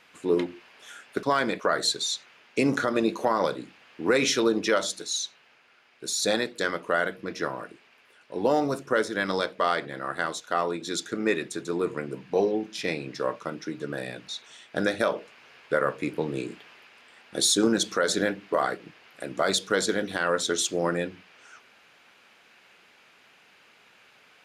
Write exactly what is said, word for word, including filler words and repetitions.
flu, the climate crisis, income inequality, racial injustice. The Senate Democratic majority, along with President-elect Biden and our House colleagues, is committed to delivering the bold change our country demands and the help that our people need. As soon as President Biden and Vice President Harris are sworn in,